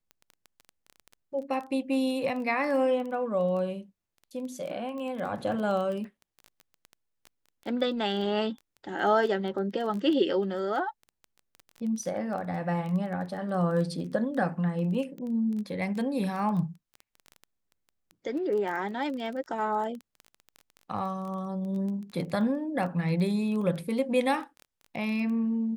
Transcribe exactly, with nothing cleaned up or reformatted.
Pupa Pipi, em gái ơi em đâu rồi? Chim sẻ nghe rõ trả lời. Em đây nè. Trời ơi, dạo này còn kêu bằng ký hiệu nữa. Chim sẻ gọi đại bàng nghe rõ trả lời. Chị tính đợt này biết ừ, chị đang tính gì không? Tính gì vậy? Nói em nghe với coi. Ờ, chị tính đợt này đi du lịch Philippines á. Em